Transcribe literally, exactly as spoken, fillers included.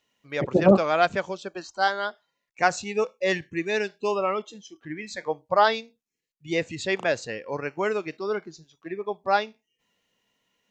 Mira, por cierto, gracias a José Pestana, que ha sido el primero en toda la noche en suscribirse con Prime dieciséis meses. Os recuerdo que todo el que se suscribe con Prime